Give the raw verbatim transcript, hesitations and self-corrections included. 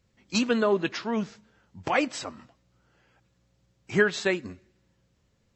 even though the truth bites them. Here's Satan.